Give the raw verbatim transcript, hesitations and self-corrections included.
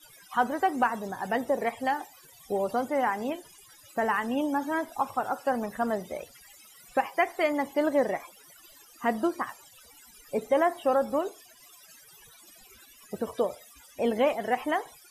حضرتك بعد ما قبلت الرحله ووصلت للعميل، فالعميل مثلا اتاخر اكتر من خمس دقايق فاحتجت انك تلغي الرحله، هتدوس على الثلاث شرط دول وتختار الغاء الرحله